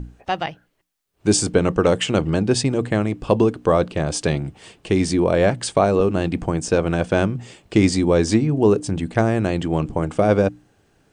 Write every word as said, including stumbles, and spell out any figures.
Bye-bye. This has been a production of Mendocino County Public Broadcasting, K Z Y X, Philo ninety point seven F M, K Z Y Z, Willits and Ukiah ninety-one point five F M.